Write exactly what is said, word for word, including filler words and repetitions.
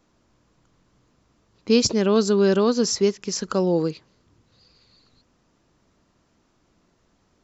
песня розовые розы светки соколовой